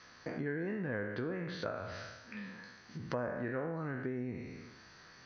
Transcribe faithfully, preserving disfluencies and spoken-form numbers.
you're in there doing stuff, but you don't want to be